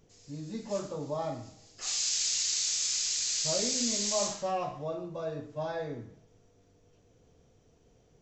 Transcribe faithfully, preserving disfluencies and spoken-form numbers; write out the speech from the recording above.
is equal to one. Sine inverse of one by five